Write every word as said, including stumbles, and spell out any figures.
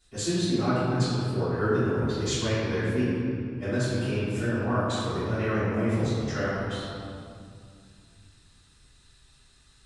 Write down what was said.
As soon as the occupants of the fort heard the noise, they sprang to their feet, and thus became fair marks for the unerring rifles of the trappers.